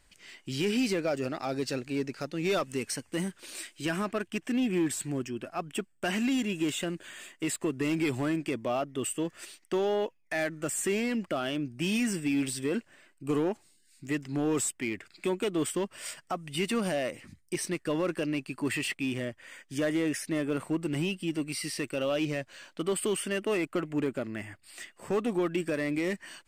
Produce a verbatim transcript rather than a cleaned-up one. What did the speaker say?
यही जगह जो है ना आगे चल के ये दिखाता हूँ, ये आप देख सकते हैं यहाँ पर कितनी वीड्स मौजूद है। अब जब पहली इरिगेशन इसको देंगे होइंग के बाद दोस्तों, तो at the same time these weeds will grow with more speed, क्योंकि दोस्तों अब ये जो है इसने कवर करने की कोशिश की है, या ये इसने अगर खुद नहीं की तो किसी से करवाई है, तो दोस्तों उसने तो एकड़ पूरे करने हैं। खुद गोडी करेंगे